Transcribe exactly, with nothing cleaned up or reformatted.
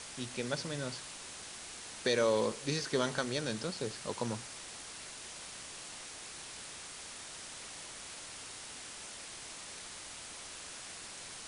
Y que más o menos... Pero dices que van cambiando entonces, ¿o cómo?